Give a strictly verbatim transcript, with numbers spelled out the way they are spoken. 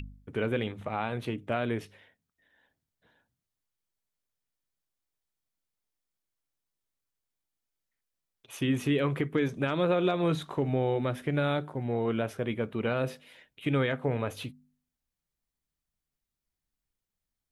caricaturas de la infancia y tales. Sí, sí, aunque pues nada más hablamos como, más que nada, como las caricaturas que uno veía como más chico.